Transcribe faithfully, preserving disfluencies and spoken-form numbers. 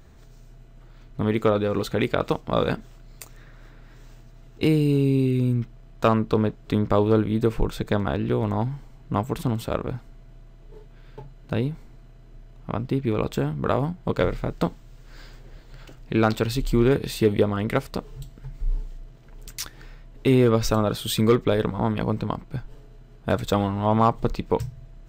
Non mi ricordo di averlo scaricato, vabbè. E intanto metto in pausa il video, forse che è meglio o no? No, forse non serve. Dai, avanti, più veloce, bravo, ok, perfetto. Il launcher si chiude, si avvia Minecraft. E basta andare su single player, mamma mia quante mappe. Eh, facciamo una nuova mappa tipo